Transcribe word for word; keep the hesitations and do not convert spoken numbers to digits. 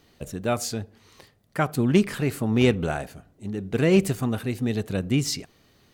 Dat ze katholiek gereformeerd blijven, in de breedte van de gereformeerde traditie.